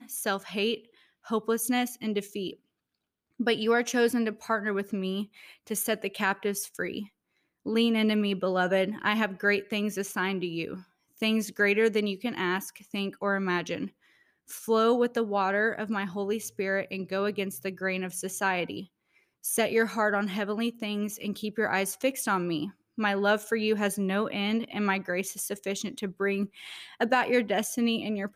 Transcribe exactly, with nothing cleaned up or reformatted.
self-hate, hopelessness, and defeat. But you are chosen to partner with me to set the captives free. Lean into me, beloved. I have great things assigned to you, things greater than you can ask, think, or imagine. Flow with the water of my Holy Spirit and go against the grain of society. Set your heart on heavenly things and keep your eyes fixed on me. My love for you has no end, and my grace is sufficient to bring about your destiny and your